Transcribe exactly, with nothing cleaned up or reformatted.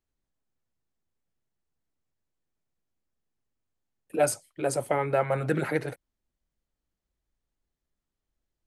للاسف للاسف فعلا ده من ضمن الحاجات اللي